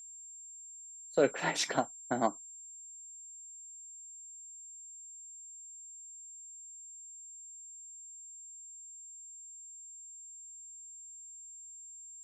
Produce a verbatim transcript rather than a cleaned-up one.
それくらいしか。